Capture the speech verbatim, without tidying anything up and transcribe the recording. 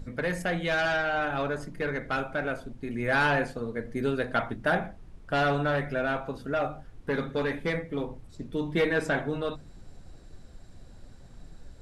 empresa ya ahora sí que reparta las utilidades o retiros de capital, cada una declarada por su lado. Pero, por ejemplo, si tú tienes algún otro